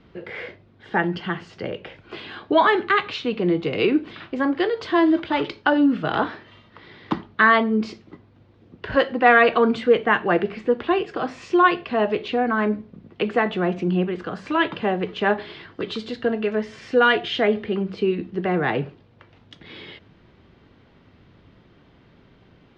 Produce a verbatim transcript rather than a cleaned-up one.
fantastic. What I'm actually going to do is I'm going to turn the plate over and put the beret onto it that way, because the plate's got a slight curvature, and I'm exaggerating here, but it's got a slight curvature, which is just going to give a slight shaping to the beret.